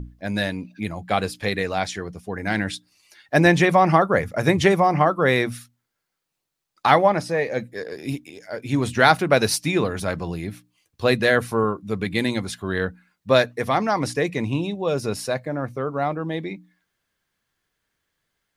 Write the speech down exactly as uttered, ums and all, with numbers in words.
and then, you know, got his payday last year with the 49ers. And then Javon Hargrave. I think Javon Hargrave, I want to say uh, he, uh, he was drafted by the Steelers, I believe, played there for the beginning of his career. But if I'm not mistaken, he was a second or third rounder, maybe.